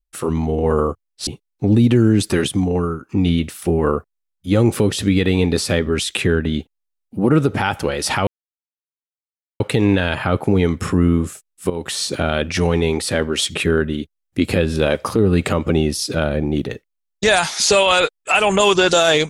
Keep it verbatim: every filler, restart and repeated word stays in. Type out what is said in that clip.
for more leaders. There's more need for young folks to be getting into cybersecurity. What are the pathways? How can uh, how can we improve folks uh, joining cybersecurity? Because uh, clearly companies uh, need it. Yeah, so uh, I don't know that I